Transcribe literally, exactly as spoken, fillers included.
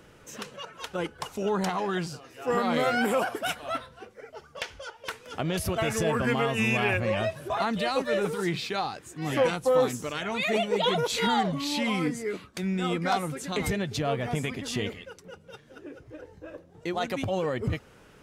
like four hours from the milk. I missed what they and said, but Miles is laughing at. I'm down for the three shots. I'm like, so that's fine, but I don't think they could churn cheese in the no, amount of time. It's in a jug. I think they could shake it. It like a Polaroid pic.